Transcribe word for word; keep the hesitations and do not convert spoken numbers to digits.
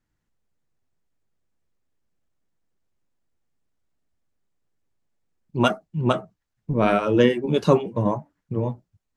Mận Mận và Lê cũng như Thông cũng có, đúng không?